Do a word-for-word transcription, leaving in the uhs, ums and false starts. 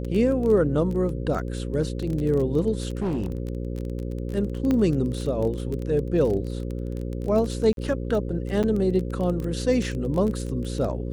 Here were a number of ducks resting near a little stream and pluming themselves with their bills, whilst they kept up an animated conversation amongst themselves.